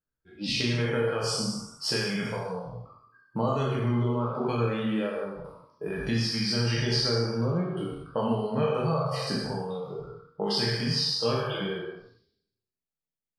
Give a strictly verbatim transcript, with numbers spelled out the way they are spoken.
İşini ve kastın sevgini falan. Madem ki uygulama bu kadar iyi bir yer, e, biz bizden önceki eskilerde bunlar yoktu. Ama onlar daha aktifti bu konularda. Oysa ki biz daha kötü